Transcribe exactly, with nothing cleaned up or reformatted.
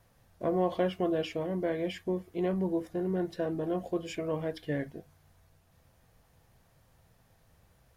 اما آخرش مادر شوهرم برگشت گفت اینم با گفتن من تنبلم خودشو راحت کرده.